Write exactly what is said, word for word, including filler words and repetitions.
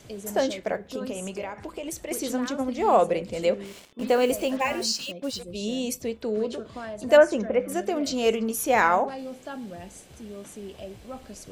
bastante para quem quer imigrar, porque eles precisam de mão de obra, entendeu? Então, eles têm vários tipos de visto e tudo. Então, assim, precisa ter um dinheiro inicial.